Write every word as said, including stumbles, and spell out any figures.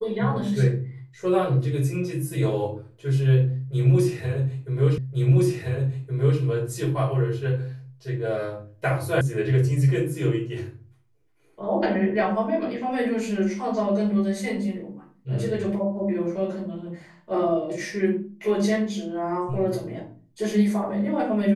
不一样的嗯，事情。对，说到你这个经济自由，就是你目前有没有你目前有没有什么计划，或者是这个打算自己的这个经济更自由一点？呃，我感觉两方面嘛，一方面就是创造更多的现金流嘛，那这个就嗯包括比如说可能呃去做兼职啊或者怎么嗯样，这是一方面。另外一方面